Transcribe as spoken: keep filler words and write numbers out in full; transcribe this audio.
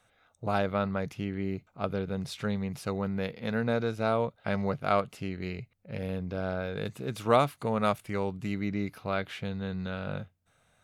live on my T V other than streaming. So when the internet is out, I'm without T V. And uh, it's it's rough going off the old D V D collection and uh,